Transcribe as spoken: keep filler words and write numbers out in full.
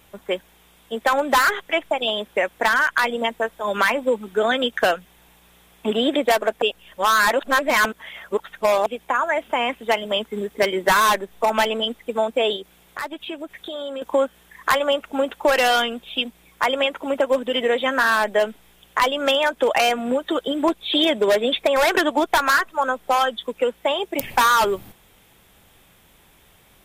câncer. Então, dar preferência para alimentação mais orgânica, livre de agropecuária, evitar o excesso de alimentos industrializados, como alimentos que vão ter aí aditivos químicos, alimento com muito corante, alimento com muita gordura hidrogenada, alimento é muito embutido. A gente tem, lembra do glutamato monossódico que eu sempre falo?